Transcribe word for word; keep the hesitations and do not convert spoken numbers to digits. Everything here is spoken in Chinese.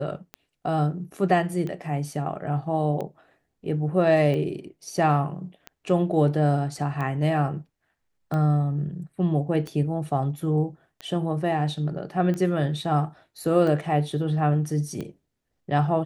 的，嗯，负担自己的开销，然后也不会像中国的小孩那样，嗯，父母会提供房租、生活费啊什么的，他们基本上所有的开支都是他们自己，然后